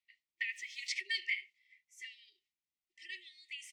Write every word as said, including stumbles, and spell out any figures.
that's a huge commitment. So putting all these